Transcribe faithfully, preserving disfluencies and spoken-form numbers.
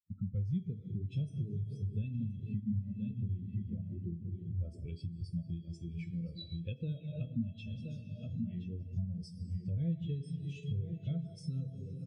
композитор поучаствовал в создании фильма, который я буду вас просить посмотреть на следующем разу. Это одна часть от моего анонса. Вторая часть, что кажется,